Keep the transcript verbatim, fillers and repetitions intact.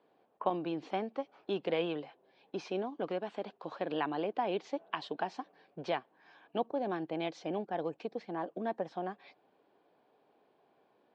convincentes y creíbles. Y si no, lo que debe hacer es coger la maleta e irse a su casa ya. No puede mantenerse en un cargo institucional una persona